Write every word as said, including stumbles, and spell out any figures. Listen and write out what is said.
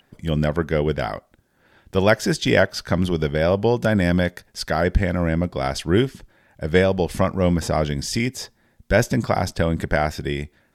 you'll never go without. The Lexus G X comes with available dynamic sky panorama glass roof, available front row massaging seats, best-in-class towing capacity,